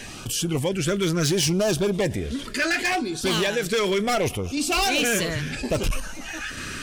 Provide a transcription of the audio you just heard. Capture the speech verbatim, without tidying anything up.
Του σύντροφό του θέλοντας να ζήσουν νέες περιπέτειες. Καλά κάνεις. Παιδιά, δεν φταίω εγώ, είμαι άρρωστος. Είσαι άρρωστος.